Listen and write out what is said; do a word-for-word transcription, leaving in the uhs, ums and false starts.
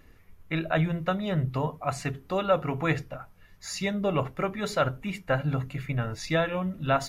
El ayuntamiento aceptó la propuesta, siendo los propios artistas los que financiaron las